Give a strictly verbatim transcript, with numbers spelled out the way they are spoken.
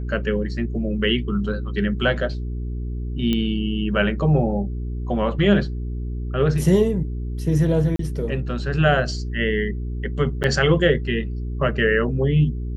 categoricen como un vehículo, entonces no tienen placas y valen como, como dos millones, algo así. Sí, sí, se las he visto. Entonces las, eh, pues, es algo que, que, joder, que veo muy,